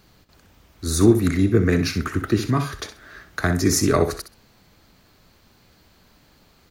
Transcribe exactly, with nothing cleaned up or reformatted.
So wie Liebe Menschen glücklich macht, kann sie sie auch